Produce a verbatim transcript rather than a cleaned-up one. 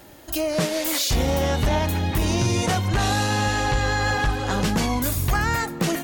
Share that beat of love. I wanna ride with